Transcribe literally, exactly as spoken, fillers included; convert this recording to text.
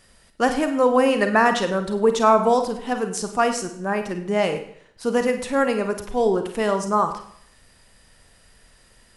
Let him the wane imagine unto which our vault of heaven sufficeth night and day, so that in turning of its pole it fails not.